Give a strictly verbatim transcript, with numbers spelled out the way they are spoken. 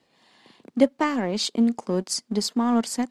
The parish includes the smaller settlements